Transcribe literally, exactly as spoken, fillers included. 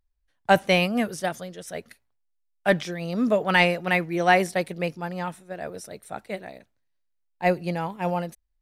a thing. It was definitely just like a dream. But when I when I realized I could make money off of it, I was like, fuck it. I, I you know, I wanted to